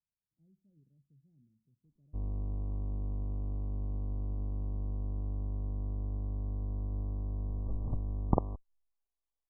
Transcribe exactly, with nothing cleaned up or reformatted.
Alfa y rayos gamma, posee carácter